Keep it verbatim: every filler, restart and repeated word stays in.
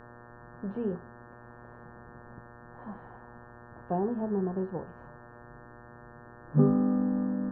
Gee. Finally had my mother's voice.